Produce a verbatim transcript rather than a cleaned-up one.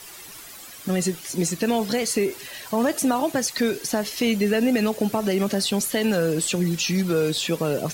Non mais c'est, mais c'est tellement vrai. C'est, en fait, c'est marrant parce que ça fait des années maintenant qu'on parle d'alimentation saine euh, sur YouTube, euh, sur euh,